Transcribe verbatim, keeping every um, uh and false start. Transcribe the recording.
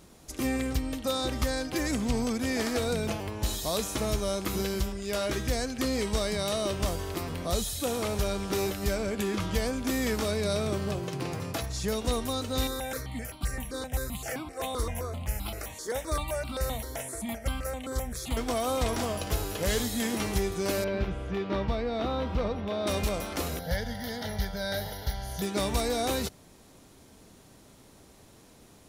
Dar geldi Huriye, hastalandım yar geldi vay aman. Hastalandım yarim geldi vay aman. Şamamada güldanım şamama, şamamada siberanım şamama. Her gün gider sinemaya zamama, her gün gider sinemaya.